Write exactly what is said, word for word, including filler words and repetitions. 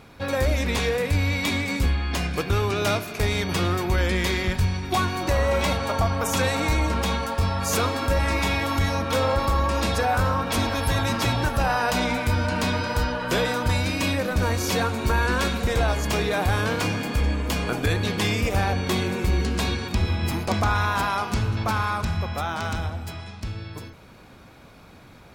Lady A, but no love came her way. One day, Papa say, someday we'll go down to the village in the valley. There you'll meet a nice young man, he'll ask for your hand, and then you'll be happy. Papa, papa, papa.